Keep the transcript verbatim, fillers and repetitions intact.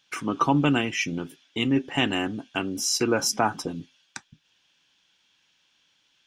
From a combination of imipenem and cilastatin.